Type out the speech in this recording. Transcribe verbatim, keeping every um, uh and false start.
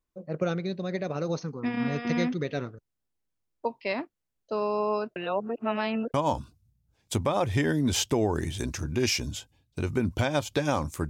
এরপর আমি কিন্তু তোমাকে একটা ভালো কোশ্চেন করবো, মানে এর থেকে একটু বেটার হবে। ওকে, তো It's about hearing the stories and traditions that have been passed down for